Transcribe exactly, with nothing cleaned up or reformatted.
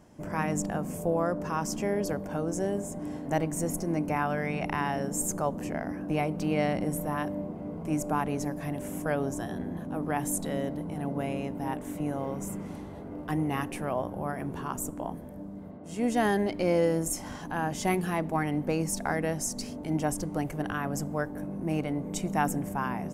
Comprised of four postures or poses that exist in the gallery as sculpture. The idea is that these bodies are kind of frozen, arrested in a way that feels unnatural or impossible. Zhu Zhen is a Shanghai-born and based artist. In just a blink of an eye was a work made in two thousand five.